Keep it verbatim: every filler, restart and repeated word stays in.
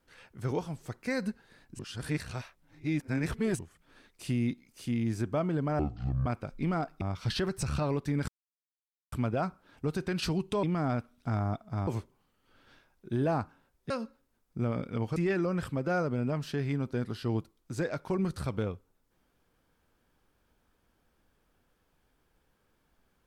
ורוח המפקד, זה שכיחה, היא נחמד, כי, כי זה בא מלמעלה למטה. אם החשבת שכר לא תהיה נחמדה, לא תתן שירות טוב, אם הטוב, לה, למוחרת תהיה לא נחמדה לבן אדם שהיא נותנת לו שירות. זה הכל מתחבר.